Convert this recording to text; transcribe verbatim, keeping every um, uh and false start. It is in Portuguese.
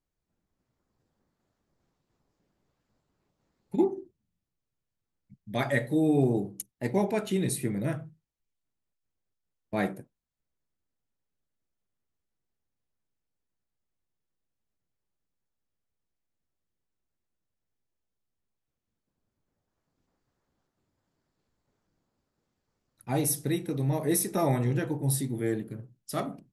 Uh, ba- É com, é com o Al Pacino esse filme, né? Baita. A Espreita do Mal. Esse tá onde? Onde é que eu consigo ver ele, cara? Sabe?